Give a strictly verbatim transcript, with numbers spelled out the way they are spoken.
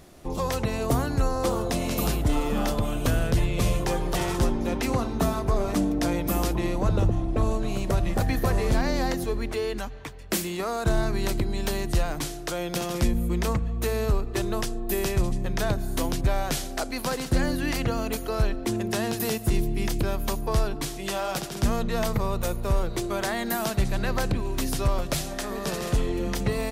Oh, they want know me, they are wondering. Them they wonder, the wonder boy. Right now they wanna know me, but they happy for the high heights where we day now. In the order we accumulate, yeah. Right now if we know, they oh, they know, they oh, and that's on God. Happy for the times we don't recall, and times they thief Peter for Paul. Yeah, no they have all that all, but right now they can never do research. Oh, they